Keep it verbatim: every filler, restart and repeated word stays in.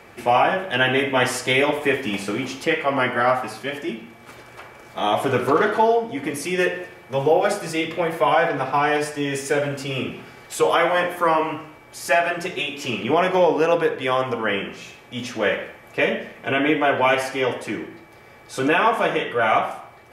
five, and I made my scale fifty, so each tick on my graph is fifty. Uh, for the vertical, you can see that the lowest is eight point five and the highest is seventeen. So I went from seven to eighteen. You want to go a little bit beyond the range each way, okay? And I made my Y scale too. So now if I hit graph,